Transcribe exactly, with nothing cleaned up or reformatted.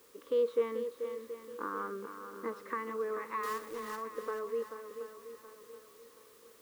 vacation. Um, that's kind of where we're at, you know, it's about a week